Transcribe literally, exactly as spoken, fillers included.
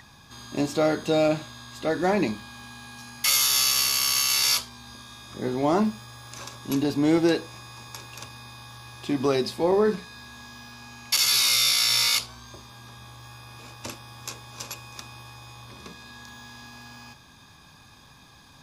and start uh, start grinding. There's one. You just move it two blades forward.